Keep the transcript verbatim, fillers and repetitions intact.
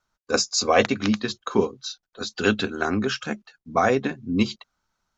Das zweite Glied ist kurz, das dritte langgestreckt, beide nicht